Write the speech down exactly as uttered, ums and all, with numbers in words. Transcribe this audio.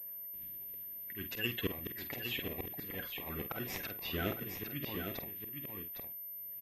Le territoire d'expansion recouvert sur le Hallstatien évolue dans le temps.